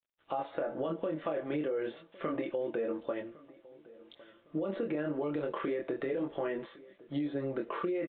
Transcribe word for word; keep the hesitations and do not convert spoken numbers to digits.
offset one point five meters from the old datum plane. Once again, we're going to create the datum points using the create